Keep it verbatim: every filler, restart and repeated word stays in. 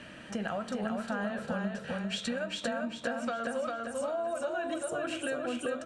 den Autounfall, den Autounfall und, und stirbt, stirbt. Das war, das war so, so, so, nicht so schlimm. Und schlimm.